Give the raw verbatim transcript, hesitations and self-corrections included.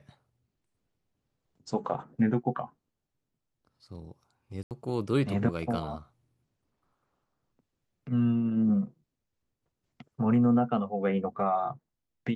そうか、寝床か。そう。寝床どういうとこがいいかな。うーん、森の中の方がいいのか、ビ